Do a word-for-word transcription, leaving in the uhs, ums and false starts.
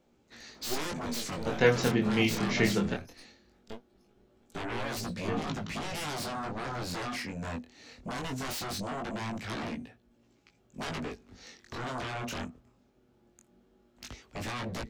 Attempts have been made to trick the vet. Whereas the beauty, the beauty is in the realization that none of this is new to mankind. None of it. Clean Donald Trump. We've had